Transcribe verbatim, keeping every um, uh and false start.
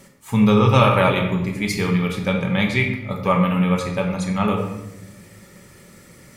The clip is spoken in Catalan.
Fundador de la Real i Pontifícia Universitat de Mèxic, actualment Universitat Nacional.